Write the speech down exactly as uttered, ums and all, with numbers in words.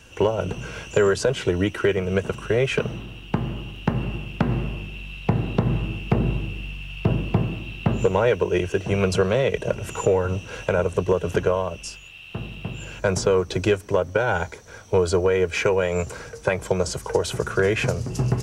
blood. They were essentially recreating the myth of creation. The Maya believed that humans were made out of corn and out of the blood of the gods. And so to give blood back was a way of showing thankfulness, of course, for creation.